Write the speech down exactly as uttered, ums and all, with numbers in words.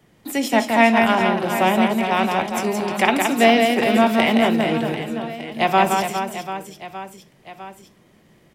Sicher keine Ahnung, dass seine geplante Aktion die ganze Welt für immer verändern würde. Er war sich